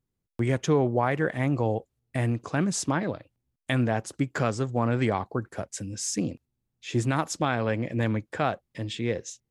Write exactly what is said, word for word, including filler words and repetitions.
We get to a wider angle and Clem is smiling. And that's because of one of the awkward cuts in the scene. She's not smiling, and then we cut and she is.